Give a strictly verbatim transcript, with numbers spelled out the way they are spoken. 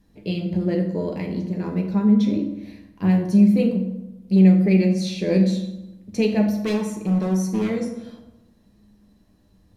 in political and economic commentary. Um, do you think, you know, creatives should take up space in those spheres?